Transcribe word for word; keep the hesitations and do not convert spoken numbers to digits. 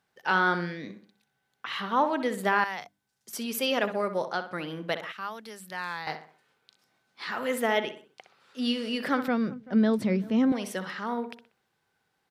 Um, how does that... So you say you had a horrible upbringing, but how does that... How is that... You, you come from a military family, so how